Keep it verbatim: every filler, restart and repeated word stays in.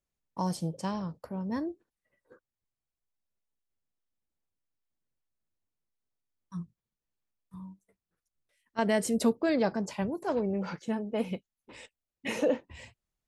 아, 진짜? 그러면, 어, 어. 아, 내가 지금 접근을 약간 잘못하고 있는 것 같긴 한데.